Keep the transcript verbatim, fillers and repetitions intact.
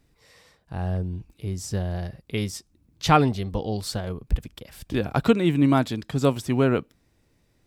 um, is uh, is challenging, but also a bit of a gift. Yeah, I couldn't even imagine, because obviously we're at